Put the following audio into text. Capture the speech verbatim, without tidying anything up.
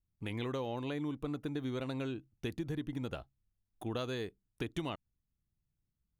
നിങ്ങളുടെ ഓൺലൈൻ ഉൽപ്പന്നത്തിന്റെ വിവരണങ്ങൾ തെറ്റിദ്ധരിപ്പിക്കുന്നതാ, കൂടാതെ തെറ്റുമാണ്.